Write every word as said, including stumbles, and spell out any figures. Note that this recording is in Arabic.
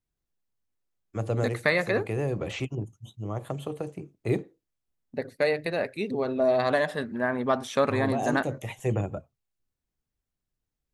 ما دام ده عرفت كفاية تحسبها كده؟ كده يبقى شيل من الفلوس اللي معاك خمسة وتلاتين ايه. ده كفاية كده أكيد، ولا هلاقي نفسي يعني بعد الشر ما هو يعني بقى انت اتزنقت؟ بتحسبها بقى.